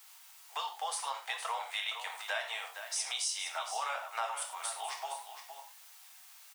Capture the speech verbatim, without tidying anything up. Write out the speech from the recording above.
Был послан Петром Великим в Данию с миссией набора на русскую службу